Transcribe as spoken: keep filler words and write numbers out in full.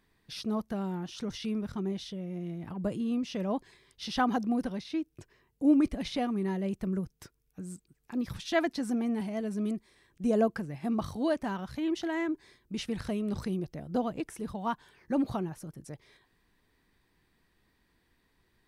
שנות ה-שלושים וחמש ארבעים שלו, ששם הדמות הראשית, הוא מתעשר מנהלי התעמלות. אז אני חושבת שזה מנהל איזה מין דיאלוג כזה. הם מכרו את הערכים שלהם בשביל חיים נוחים יותר. דור ה-X לכאורה לא מוכן לעשות את זה.